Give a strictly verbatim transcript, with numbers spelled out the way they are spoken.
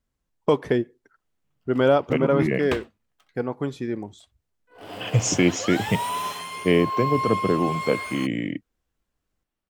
Ok, primera, Pero primera vez bien, que, que no coincidimos. sí, sí. Eh, tengo otra pregunta aquí.